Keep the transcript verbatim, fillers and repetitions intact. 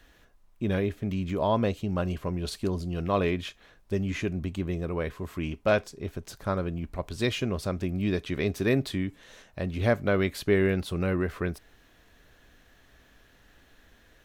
you know, if indeed you are making money from your skills and your knowledge, then you shouldn't be giving it away for free. But if it's kind of a new proposition or something new that you've entered into and you have no experience or no reference,